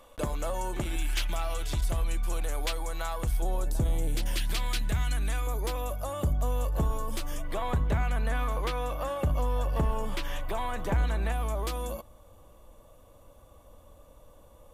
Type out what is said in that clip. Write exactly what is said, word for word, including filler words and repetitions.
Don't know me. My O G told me put in work when I was fourteen. Going down, I never roll, oh, oh, oh. Going down, I never roll, oh, oh, oh. Going down, I never roll.